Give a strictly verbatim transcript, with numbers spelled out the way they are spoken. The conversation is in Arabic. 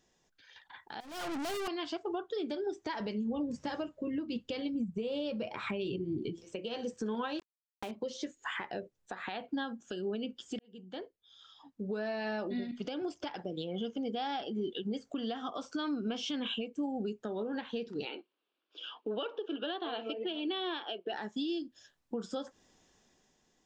آه، لا والله، وانا شايفه برضو ان ده المستقبل، يعني هو المستقبل كله بيتكلم ازاي بقى حي... الذكاء الاصطناعي هيخش في ح... في حياتنا في جوانب كثيره جدا. و... وفي ده المستقبل، يعني شايف ان ده ال- الناس كلها اصلا ماشيه ناحيته وبيتطوروا ناحيته يعني. وبرضه في البلد على ايوه دي فكره حقيقة. هنا بقى في كورسات